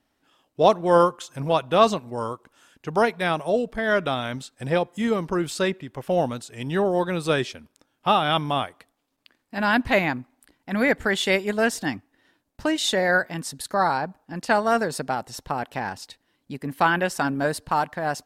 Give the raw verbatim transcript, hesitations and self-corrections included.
what works and what doesn't work, to break down old paradigms and help you improve safety performance in your organization. Hi, I'm Mike. And I'm Pam, and we appreciate you listening. Please share and subscribe and tell others about this podcast. You can find us on most podcast